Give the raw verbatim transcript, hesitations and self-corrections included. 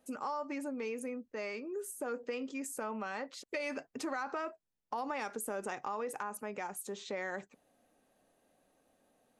and all these amazing things. So thank you so much. Faith, to wrap up all my episodes, I always ask my guests to share